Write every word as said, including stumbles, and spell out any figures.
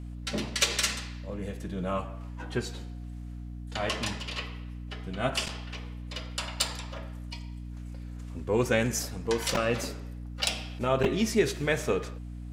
All you have to do now, just tighten the nuts on both ends, on both sides. Now the easiest method